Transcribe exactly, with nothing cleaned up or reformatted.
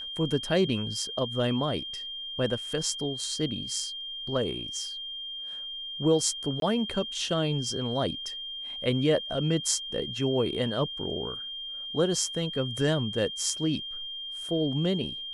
For the tidings of thy might by the festal cities blaze, whilst the wine cup shines in light, and yet amidst that joy and uproar, let us think of them that sleep, full many,